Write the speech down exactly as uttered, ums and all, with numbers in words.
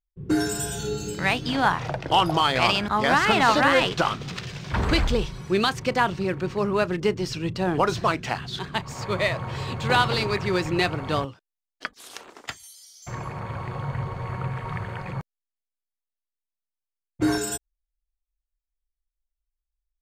Right you are. On my honor. All yes, right, all right. Done. Quickly, we must get out of here before whoever did this returns. What is my task? I swear, traveling with you is never dull.